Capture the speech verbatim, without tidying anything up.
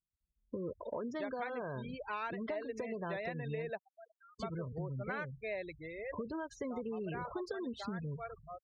언젠가 인간극장에 나왔던 집으로 옮겼는데 고등학생들이 혼전 음식을